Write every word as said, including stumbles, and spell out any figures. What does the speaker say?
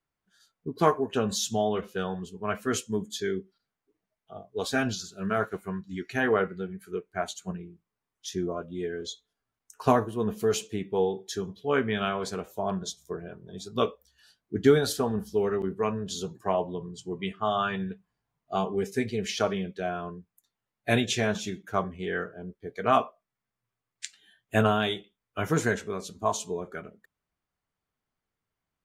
Clark worked on smaller films. But when I first moved to uh, Los Angeles in America from the U K, where I've been living for the past twenty-two odd years, Clark was one of the first people to employ me, and I always had a fondness for him. And he said, look, we're doing this film in Florida. We've run into some problems. We're behind. Uh, we're thinking of shutting it down. Any chance you come here and pick it up? And I, my first reaction was, that's impossible. I've got a